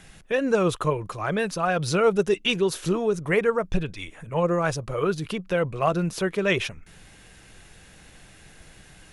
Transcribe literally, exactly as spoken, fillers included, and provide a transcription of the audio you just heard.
In those cold climates, I observed that the eagles flew with greater rapidity, in order, I suppose, to keep their blood in circulation.